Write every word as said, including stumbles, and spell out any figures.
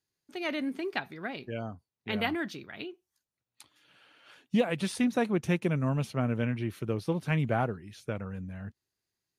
Something I didn't think of. You're right. Yeah. yeah. And energy, right? Yeah. It just seems like it would take an enormous amount of energy for those little tiny batteries that are in there